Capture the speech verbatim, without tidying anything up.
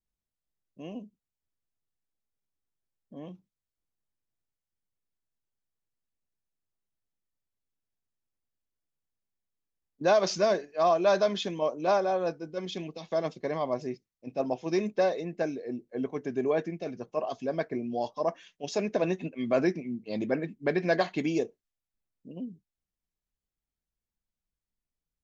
مم. مم. لا بس ده اه لا ده مش الم... لا لا لا ده, ده مش المتاح فعلا في كريم عبد العزيز. انت المفروض انت انت ال- اللي كنت دلوقتي انت اللي تختار افلامك المؤخره، خصوصا انت بنيت بنيت يعني بنيت, بنيت نجاح كبير. مم.